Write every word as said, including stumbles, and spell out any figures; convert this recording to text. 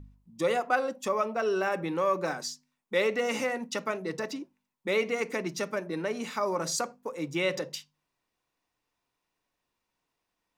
joyaɓal cowangal laabi nogas ɓeyde hen capanɗe tati ɓeyde kadi capanɗe nayi hawra sappo e jeetati